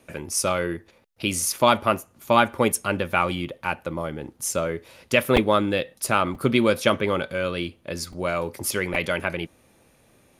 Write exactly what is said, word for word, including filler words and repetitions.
and so he's five punts, five points undervalued at the moment. So definitely one that um, could be worth jumping on early as well, considering they don't have any